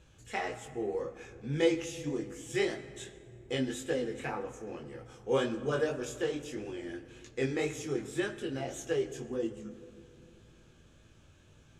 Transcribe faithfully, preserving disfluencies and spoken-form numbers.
Tax board makes you exempt in the state of California or in whatever state you're in. It makes you exempt in that state to where you